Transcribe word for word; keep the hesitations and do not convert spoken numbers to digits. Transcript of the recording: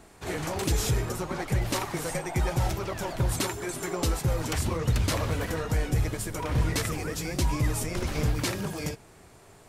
Holy shit, cause I really can't focus. I gotta get it home with a poke, don't smoke this big on the skirts and swerving. All up in the curb and nigga been sipping on the Hennessy energy and again, and seeing again, we in the wind.